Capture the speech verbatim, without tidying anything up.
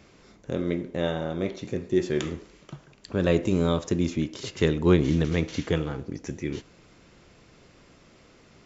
make uh McChicken taste already well I think after this we shall go and eat the McChicken lah Mister Thiru